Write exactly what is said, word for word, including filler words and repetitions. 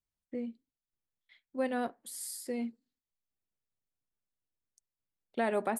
Sí. Bueno, sí. Claro,